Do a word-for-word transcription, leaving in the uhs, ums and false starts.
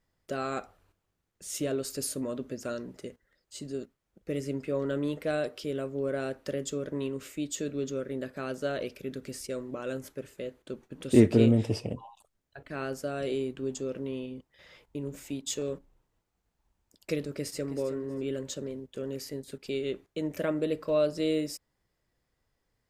sia allo stesso modo pesante. Ci do- per esempio, ho un'amica che lavora tre giorni in ufficio e due giorni da casa e credo che sia un balance perfetto, piuttosto Sì, che probabilmente sì. a casa e due giorni in ufficio. Credo che sia un buon bilanciamento, nel senso che entrambe le cose